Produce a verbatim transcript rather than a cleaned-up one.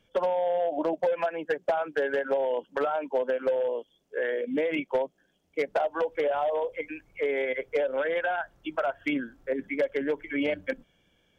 Otro grupo de manifestantes de los blancos, de los eh, médicos, que está bloqueado en eh, Herrera y Brasil, es decir, aquellos clientes